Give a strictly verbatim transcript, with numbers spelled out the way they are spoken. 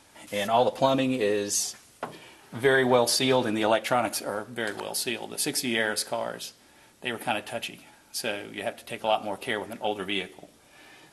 And all the plumbing is very well sealed, and the electronics are very well sealed. The sixty Aris cars, they were kind of touchy, so you have to take a lot more care with an older vehicle.